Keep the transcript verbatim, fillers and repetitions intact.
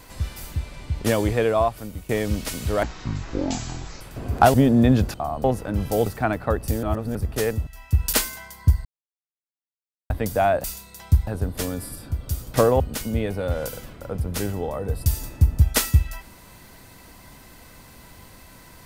You know, we hit it off and became direct. I love Mutant Ninja Turtles and Volt's kind of cartoon I was as a kid. I think that has influenced Turtle, me as a, as a visual artist.